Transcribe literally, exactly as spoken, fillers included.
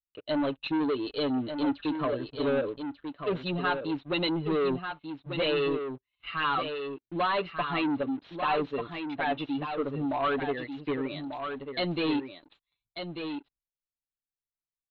and like Julie in and in like three colors blue. In three colors if you blue. have these women who have these women they who have they lives have behind them, spouses, behind tragedy them, sort of marred their experience, sort of marred their and experience. they and they